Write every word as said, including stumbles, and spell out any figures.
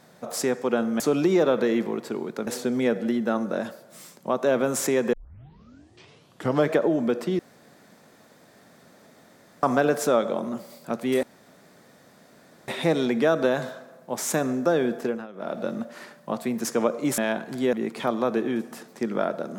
Att se på den isolerade i vår tro, utan för medlidande. Och att även se det kan verka obetydligt i samhällets ögon. Att vi är helgade och sända ut till den här världen. Och att vi inte ska vara is med, vi är kallade ut till världen.